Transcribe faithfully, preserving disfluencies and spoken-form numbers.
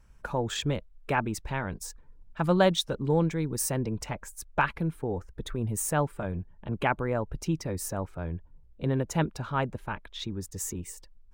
Cole Schmidt, Gabby's parents, have alleged that Laundrie was sending texts back and forth between his cell phone and Gabrielle Petito's cell phone in an attempt to hide the fact she was deceased.